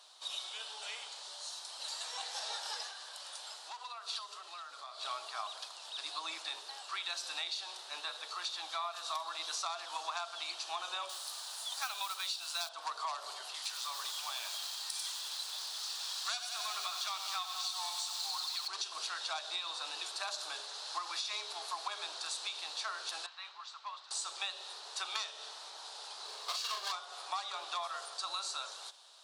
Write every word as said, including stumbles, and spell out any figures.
Middle Ages. What will our children learn about John Calvin? That he believed in predestination and that the Christian God has already decided what will happen to each one of them? What kind of motivation is that to work hard when your future is already planned? Perhaps they'll learn about John Calvin's strong support of the original church ideals in the New Testament, where it was shameful for women to speak in church and that they were supposed to submit to men. That's what I want my young daughter, Talissa,